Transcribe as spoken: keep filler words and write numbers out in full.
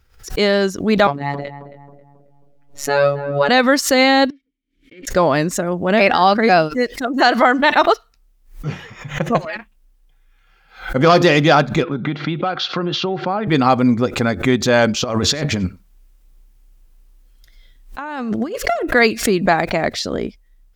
is we don't edit. So whatever said, it's going. So whatever it all goes, it comes out of our mouth. Have you had, have you had good, good feedbacks from it so far? Have you been having like kind of good um, sort of reception? Um, we've got great feedback actually